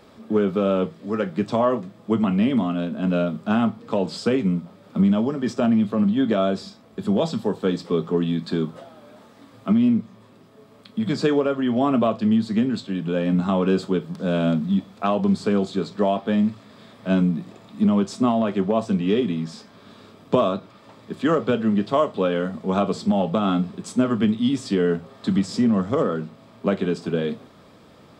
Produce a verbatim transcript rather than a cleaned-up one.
with uh, with a guitar with my name on it and an amp called Satan. I mean, I wouldn't be standing in front of you guys if it wasn't for Facebook or YouTube. I mean, you can say whatever you want about the music industry today and how it is with uh, album sales just dropping, and you know, it's not like it was in the eighties. But if you're a bedroom guitar player or have a small band, it's never been easier to be seen or heard like it is today.